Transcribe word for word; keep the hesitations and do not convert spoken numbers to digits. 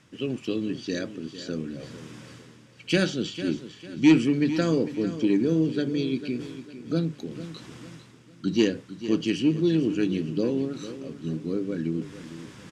Безусловно, себя представлял. В частности, биржу металлов он перевел из Америки в Гонконг, где платежи были уже не в долларах, а в другой валюте.